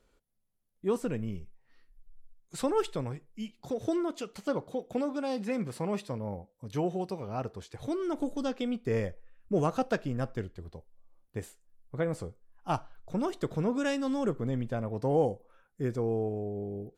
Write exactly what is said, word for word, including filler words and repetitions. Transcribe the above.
要するに、その人のいほんのちょ、例えば こ, このぐらい全部その人の情報とかがあるとして、ほんのここだけ見て、もう分かった気になってるってことです。わかります？あ、この人このぐらいの能力ね、みたいなことを、えっと、